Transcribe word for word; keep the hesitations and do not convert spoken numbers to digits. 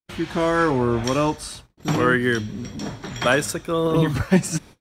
your car, or what else? Or your bicycle. Your bicycle.